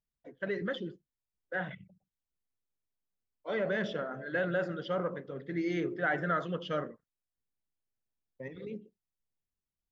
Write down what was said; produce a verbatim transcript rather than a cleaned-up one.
خلي ماشي. سهل. اه يا باشا، لا لازم نشرف. انت قلت لي ايه؟ قلت لي عايزين عزومه تشرف. فاهمني؟